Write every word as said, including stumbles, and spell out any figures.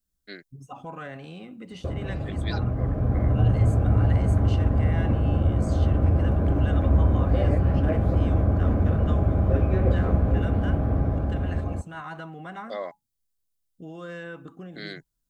مم. فيزا حرة يعني ايه؟ بتشتري لك فيزا الفيزا الحرة. اه. على اسم على اسم شركة، يعني الشركة كده بتقول انا بطلع فيز ومش عارف ايه وبتاع والكلام ده وبتاع والكلام ده، وبتعمل لك حاجة اسمها عدم ممانعة، اه. وبتكون الفيزا مم.